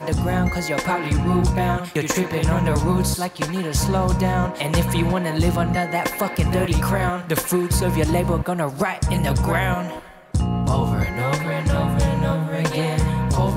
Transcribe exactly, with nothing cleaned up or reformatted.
the ground, cause you're probably root bound. You're tripping on the roots like you need to slow down. And if you wanna live under that fucking dirty crown, the fruits of your labor gonna rot in the ground. Over and over and over and over again.